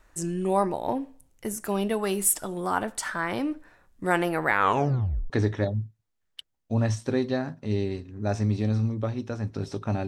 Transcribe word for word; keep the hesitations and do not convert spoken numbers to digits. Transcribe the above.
is normal is going to waste a lot of time running around. Que se crea una estrella, eh, las emisiones son muy bajitas, entonces tocan